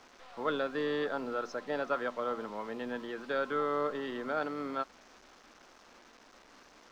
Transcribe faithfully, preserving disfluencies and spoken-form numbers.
هو الذي أنزل السكينة في قلوب المؤمنين ليزدادوا إيمانا